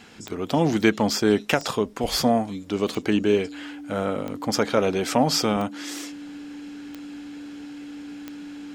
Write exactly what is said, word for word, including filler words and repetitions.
de l'OTAN. Vous dépensez quatre pour cent de votre P I B euh, consacré à la défense.